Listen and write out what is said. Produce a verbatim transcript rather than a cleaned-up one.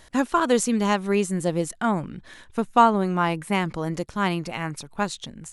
Her father seemed to have reasons of his own for following my example and declining to answer questions.